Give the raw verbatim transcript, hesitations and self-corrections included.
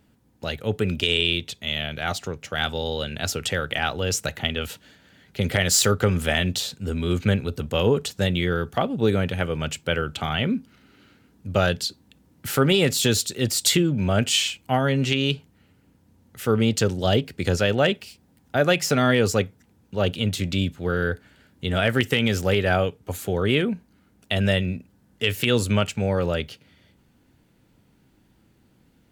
like Open Gate and Astral Travel and Esoteric Atlas that kind of can kind of circumvent the movement with the boat, then you're probably going to have a much better time. But for me, it's just, it's too much R N G for me to like, because I like, I like scenarios like, like Into Deep where, you know, everything is laid out before you, and then it feels much more like